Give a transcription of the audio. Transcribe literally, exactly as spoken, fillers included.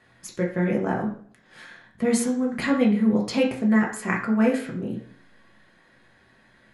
whispered very low. "There is someone coming who will take the knapsack away from me."